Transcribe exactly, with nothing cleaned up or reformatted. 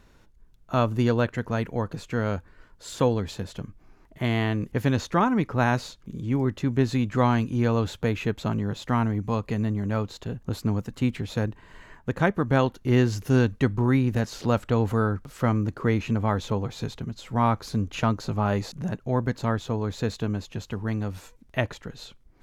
of the Electric Light Orchestra solar system. And if in astronomy class you were too busy drawing E L O spaceships on your astronomy book and in your notes to listen to what the teacher said, the Kuiper Belt is the debris that's left over from the creation of our solar system. It's rocks and chunks of ice that orbits our solar system as just a ring of extras.